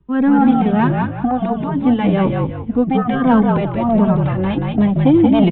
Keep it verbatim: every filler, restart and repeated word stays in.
वरंबिलोआ मुलुगु जिल्लायाव गोविंदराव पेट मुंआव थानाय मोनसे बिलो।